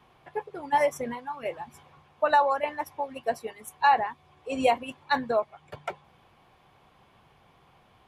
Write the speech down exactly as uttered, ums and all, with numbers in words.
Autor de una decena de novelas, colabora en las publicaciones Ara y Diaris Andorra.